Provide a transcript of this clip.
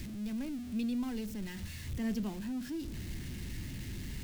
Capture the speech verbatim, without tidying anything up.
ยังไม่มินิมอลลิสต์เลยนะแต่เราจะบอกท่านว่าเฮ้ย